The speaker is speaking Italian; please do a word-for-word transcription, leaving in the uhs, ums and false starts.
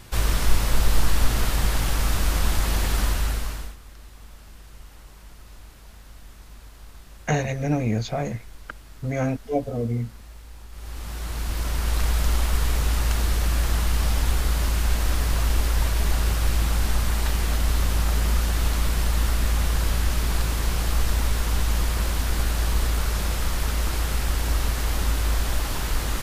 Eh, nemmeno io, sai. Mi manca proprio.